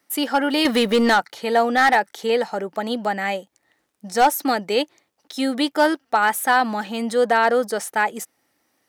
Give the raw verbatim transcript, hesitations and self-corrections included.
नाजीहरूले विभिन्न खेलौना र खेलहरू पनि बनाए, जसमध्ये क्युबिकल पासा मोहेन्जोदारो जस्ता